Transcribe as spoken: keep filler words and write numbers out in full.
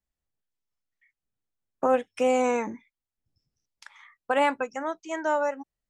Porque, por ejemplo, yo no tiendo a ver